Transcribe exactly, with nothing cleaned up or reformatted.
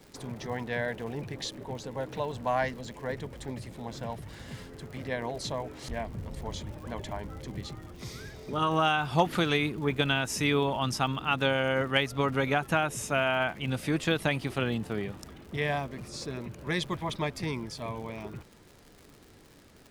To join there, the Olympics, because they were close by. It was a great opportunity for myself to be there also. Yeah, unfortunately, no time, too busy. Well, uh, hopefully we're gonna see you on some other raceboard regattas uh, in the future. Thank you for the interview. Yeah, because um, raceboard was my thing, so. Um,